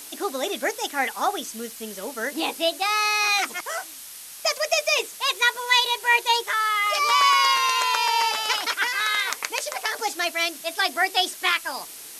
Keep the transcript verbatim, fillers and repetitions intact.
A cool belated birthday card always smooths things over. Yes, it does! That's what this is! It's a belated birthday card! Yay! Mission accomplished, my friend. It's like birthday spackle.